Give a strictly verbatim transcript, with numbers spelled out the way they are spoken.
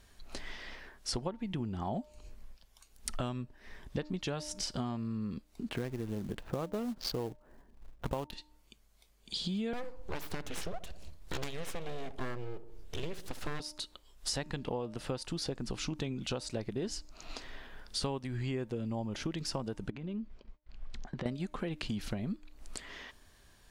So what we do now, um, let me just um, drag it a little bit further. So about here we start to shoot, and we usually um, leave the first second or the first two seconds of shooting just like it is. So you hear the normal shooting sound at the beginning, then you create a keyframe,